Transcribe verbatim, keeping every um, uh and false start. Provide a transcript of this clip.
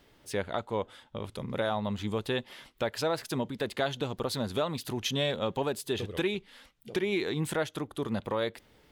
ako v tom reálnom živote. Tak sa vás chcem opýtať každého, prosím vás, veľmi stručne, povedzte, Dobro. že tri, tri infraštruktúrne projekty,